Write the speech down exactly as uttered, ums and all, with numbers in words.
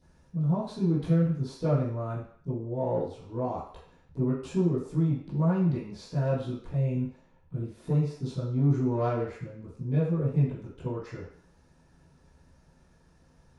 When Hawksley returned to the starting line, the walls rocked. There were two or three blinding stabs of pain, but he faced this unusual Irishman with never a hint of the torture.